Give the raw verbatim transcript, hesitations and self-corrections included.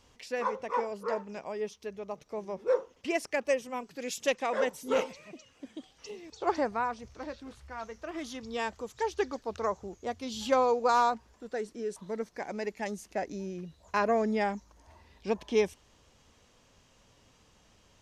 Krzewy takie ozdobne, o jeszcze dodatkowo. Pieska też mam, który szczeka obecnie. Trochę warzyw, trochę truskawek, trochę ziemniaków, każdego po trochu. Jakieś zioła, tutaj jest borówka amerykańska i aronia, rzodkiew.